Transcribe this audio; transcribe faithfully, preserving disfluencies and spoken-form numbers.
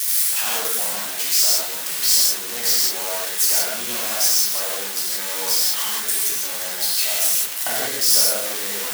high-performing energy supplement. So it mixes well. It's got amino acids, vitamins, minerals, one hundred fifty milligrams of K. I think it's uh, really